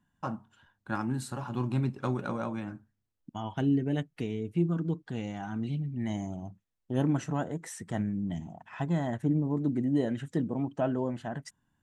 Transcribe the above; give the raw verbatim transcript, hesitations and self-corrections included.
كانوا عاملين الصراحة دور جامد أوي أوي أوي يعني. ما هو خلي بالك آه، في برضك آه، عاملين آه، غير مشروع اكس كان آه، حاجة فيلم برضو جديد. انا شفت البرومو بتاعه اللي هو مش عارف